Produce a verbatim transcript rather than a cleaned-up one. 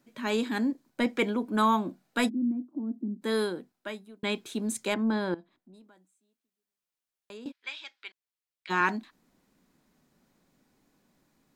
ไทยหันไปเป็นลูกน้องไปอยู่ใน call center ไปอยู่ในทีม scammer มีบัญชีที่และเฮ็ดเป็นการ